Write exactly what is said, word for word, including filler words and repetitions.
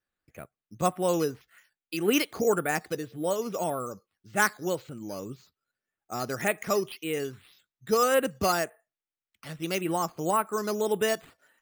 Buffalo is elite at quarterback, but his lows are Zach Wilson lows. Uh, their head coach is good, but has he maybe lost the locker room a little bit?